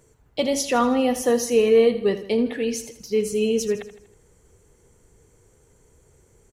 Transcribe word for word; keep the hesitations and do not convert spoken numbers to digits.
It is strongly associated with increased disease recurrence.